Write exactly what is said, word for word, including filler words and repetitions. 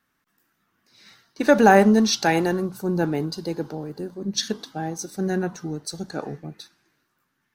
Die verbleibenden steinernen Fundamente der Gebäude wurden schrittweise von der Natur zurückerobert.